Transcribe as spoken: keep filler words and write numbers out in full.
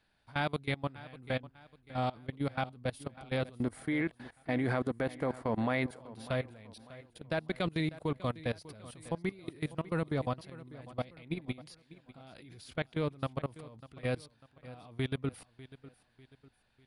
have a game on hand when uh, when you have the best of players on the field and you have the best of uh, minds on the sidelines. So that becomes an equal contest. So for me, it's not going to be a one-sided match by any means, uh, irrespective of the number of uh, players uh, available.